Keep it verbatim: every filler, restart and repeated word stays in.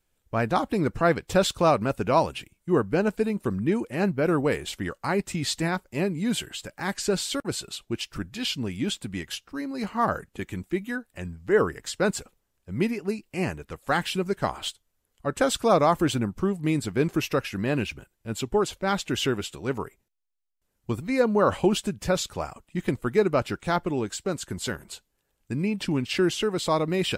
By adopting the private test cloud methodology, you are benefiting from new and better ways for your I T staff and users to access services which traditionally used to be extremely hard to configure and very expensive, immediately and at the fraction of the cost. Our Test Cloud offers an improved means of infrastructure management and supports faster service delivery. With VMware Hosted Test Cloud, you can forget about your capital expense concerns, the need to ensure service automation,